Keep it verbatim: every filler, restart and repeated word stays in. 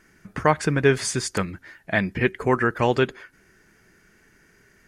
approximative system, and Pitt-Corder called it